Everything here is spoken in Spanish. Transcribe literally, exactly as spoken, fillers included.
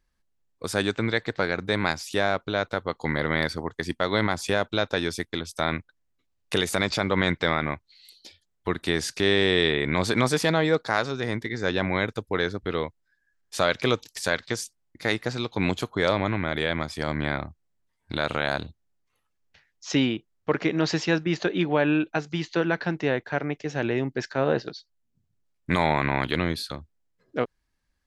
O sea, yo tendría que pagar demasiada plata para comerme eso, porque si pago demasiada plata, yo sé que lo están, que le están echando mente, mano. Porque es que no sé, no sé si han habido casos de gente que se haya muerto por eso, pero saber que lo, saber que, es, que hay que hacerlo con mucho cuidado, mano, me daría demasiado miedo. La real. Sí, porque no sé si has visto, igual has visto la cantidad de carne que sale de un pescado de esos. No, no, yo no he visto.